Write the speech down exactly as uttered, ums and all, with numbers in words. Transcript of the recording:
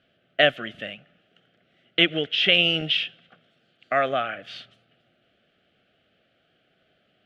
everything. It will change our lives.